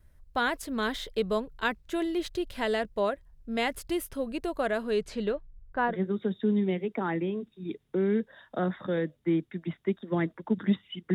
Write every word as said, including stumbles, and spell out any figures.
পাঁচ মাস এবং আটচল্লিশটি খেলার পর ম্যাচটি স্থগিত করা হয়েছিল কারণ